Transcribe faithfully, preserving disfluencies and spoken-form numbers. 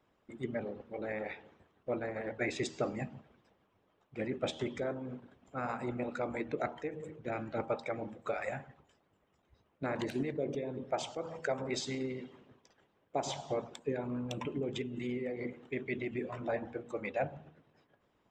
email oleh oleh by system ya. Jadi pastikan uh, email kamu itu aktif dan dapat kamu buka ya. Nah, di sini bagian password kamu isi password yang untuk login di P P D B Online Pemko Medan.